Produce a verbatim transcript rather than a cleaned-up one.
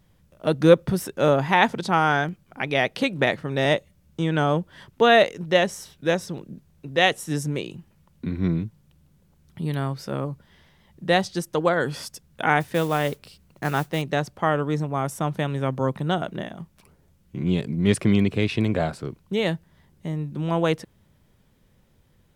a good uh, half of the time I got kickback from that, you know. But that's that's that's just me. Mm-hmm. You know, so that's just the worst. I feel like, and I think that's part of the reason why some families are broken up now. Yeah, miscommunication and gossip. Yeah, and one way to